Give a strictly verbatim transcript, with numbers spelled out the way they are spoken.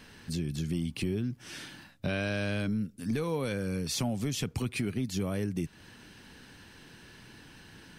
du, du véhicule. Euh, là, euh, si on veut se procurer du A L D